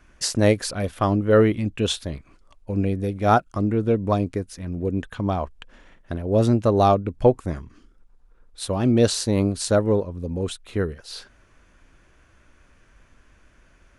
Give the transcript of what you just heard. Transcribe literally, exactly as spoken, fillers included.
Snakes I found very interesting, only they got under their blankets and wouldn't come out, and I wasn't allowed to poke them. So I missed seeing several of the most curious.